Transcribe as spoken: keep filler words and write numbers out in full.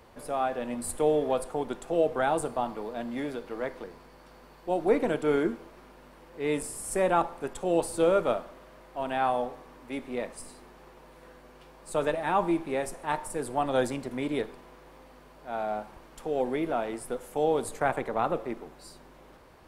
Inside and install what's called the Tor browser bundle and use it directly. What we're going to do is set up the Tor server on our V P S so that our V P S acts as one of those intermediate uh, Tor relays that forwards traffic of other people's.